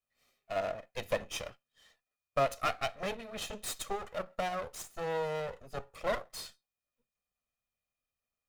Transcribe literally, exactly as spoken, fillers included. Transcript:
uh, adventure. But I, I, maybe we should talk about the the plot.